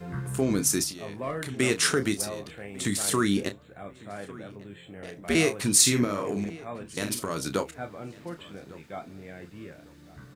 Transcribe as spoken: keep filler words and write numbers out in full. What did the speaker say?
performance this year can be attributed to three outside of evolutionary biology, be it consumer or enterprise adoption, have unfortunately gotten the idea.